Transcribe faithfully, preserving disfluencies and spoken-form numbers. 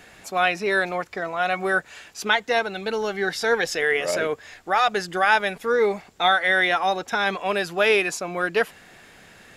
That's why he's here in North Carolina. We're smack dab in the middle of your service area. Right. So Rob is driving through our area all the time on his way to somewhere different.